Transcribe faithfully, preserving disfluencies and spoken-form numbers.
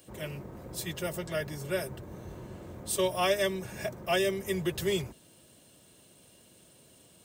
You can see traffic light is red. So I am I am in between.